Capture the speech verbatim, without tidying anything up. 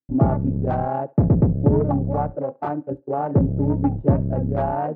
mabigat. Purong kwatro, pantas, walang tubig, shot agad.